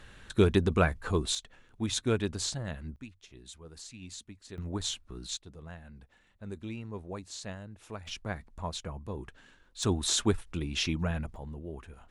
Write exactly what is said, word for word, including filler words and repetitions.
skirted the black coast. We skirted the sand beaches where the sea speaks in whispers to the land, and the gleam of white sand flashed back past our boat. So swiftly she ran upon the water.